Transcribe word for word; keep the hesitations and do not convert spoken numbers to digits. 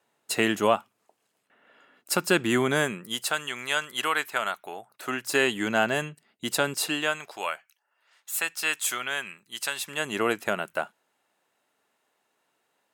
제일 좋아. 첫째 미우는 이천육 년 일월에 태어났고 둘째 유나는 이천칠 년 구월, 셋째 주는 이천십 년 일월에 태어났다.